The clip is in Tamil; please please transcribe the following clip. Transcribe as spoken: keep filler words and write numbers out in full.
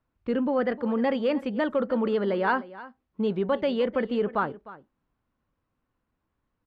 திரும்புவதற்கு முன்னர் ஏன் சிக்னல் கொடுக்க முடியவில்லையா? நீ விபத்தை ஏற்படுத்தி இருப்பாய்.